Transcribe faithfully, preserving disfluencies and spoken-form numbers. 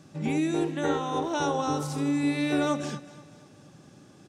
You know how I feel.